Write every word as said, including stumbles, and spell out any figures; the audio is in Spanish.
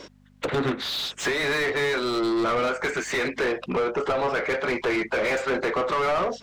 Sí, sí, la verdad es que se siente. Ahorita estamos aquí a treinta y tres, treinta y cuatro grados